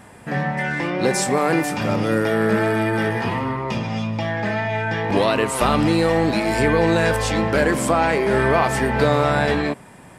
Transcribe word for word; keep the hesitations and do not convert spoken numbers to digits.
Let's run for cover. What if I'm the only hero left? You better fire off your gun.